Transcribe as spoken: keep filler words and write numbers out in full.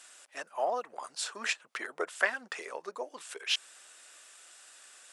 And all at once, who should appear but Fantail the goldfish.